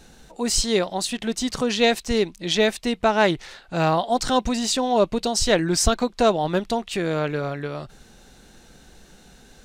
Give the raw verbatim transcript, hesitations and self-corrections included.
Haussier, ensuite le titre G F T, G F T pareil, euh, entrée en position euh, potentielle le cinq octobre en même temps que euh, le... le